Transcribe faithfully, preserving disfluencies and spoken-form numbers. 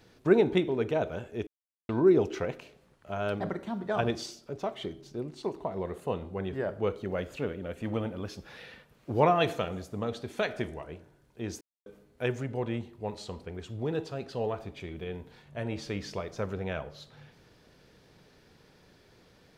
Bringing people together, it's a real trick. Um, yeah, but it can be done. And it's, it's actually it's, it's still quite a lot of fun when you yeah. work your way through it, you know, if you're willing to listen. What I found is the most effective way is that everybody wants something. This winner-takes-all attitude in N E C slates, everything else.